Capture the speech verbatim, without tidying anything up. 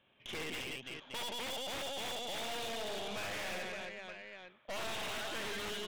kidding. Oh, oh, oh man. Oh, man. Oh, I tell you,